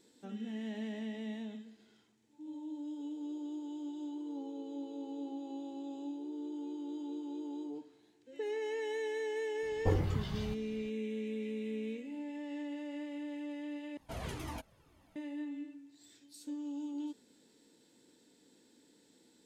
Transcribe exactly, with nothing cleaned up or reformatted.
mère. Ô Bethléem, sous